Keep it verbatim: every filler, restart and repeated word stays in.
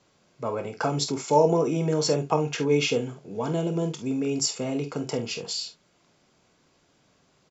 But when it comes to formal emails and punctuation, one element remains fairly contentious.